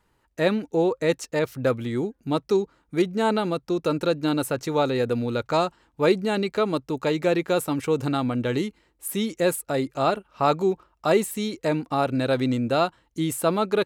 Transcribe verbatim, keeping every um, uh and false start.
ಎಂಒಎಚ್ಎಫ್ಡಬ್ಲ್ಯೂ ಮತ್ತು ವಿಜ್ಞಾನ ಮತ್ತು ತಂತ್ರಜ್ಞಾನ ಸಚಿವಾಲಯದ ಮೂಲಕ ವೈಜ್ಞಾನಿಕ ಮತ್ತು ಕೈಗಾರಿಕಾ ಸಂಶೋಧನಾ ಮಂಡಳಿ ಸಿಎಸ್ಐಆರ್ ಹಾಗೂ ಐಸಿಎಂಆರ್ ನೆರವಿನಿಂದ ಈ ಸಮಗ್ರ